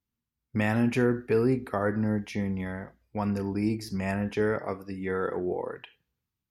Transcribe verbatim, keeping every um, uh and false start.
Manager Billy Gardner Junior won the league's Manager of the Year award.